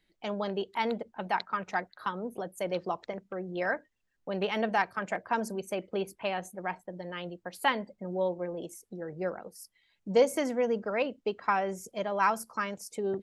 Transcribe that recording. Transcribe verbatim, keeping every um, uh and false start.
And when the end of that contract comes, let's say they've locked in for a year, when the end of that contract comes, we say, please pay us the rest of the ninety percent and we'll release your euros. This is really great because it allows clients to